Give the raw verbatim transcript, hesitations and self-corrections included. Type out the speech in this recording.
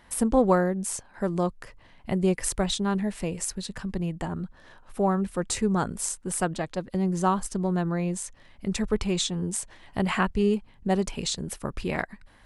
Simple words, her look, and the expression on her face which accompanied them formed for two months the subject of inexhaustible memories, interpretations, and happy meditations for Pierre.